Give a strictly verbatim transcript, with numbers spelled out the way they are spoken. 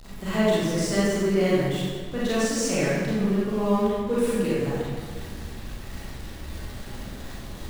The hedge was extensively damaged, but Justice Hare, to whom it belonged, would forgive that.